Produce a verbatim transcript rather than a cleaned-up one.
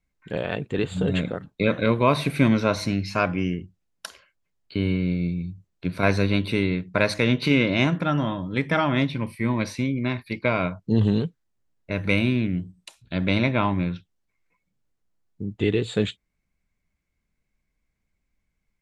É interessante, É, cara. eu, eu gosto de filmes assim, sabe, que, que faz a gente, parece que a gente entra no, literalmente no filme, assim, né? Fica, Uhum, é bem, é bem legal mesmo. interessante.